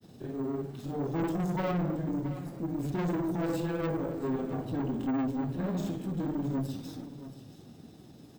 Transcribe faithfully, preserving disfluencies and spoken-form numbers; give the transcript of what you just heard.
Euh, qui se retrouvera une, une vitesse de croisière à partir de deux mille vingt et un et surtout deux mille vingt-six.